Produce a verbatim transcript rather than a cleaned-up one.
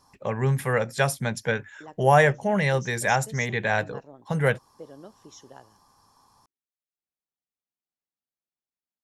uh, room for adjustments, but wire corneal is estimated at one hundred.